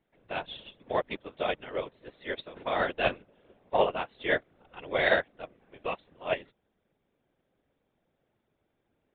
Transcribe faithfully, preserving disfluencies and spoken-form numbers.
that more people have died on our roads this year so far than all of last year, and aware that we've lost some lives.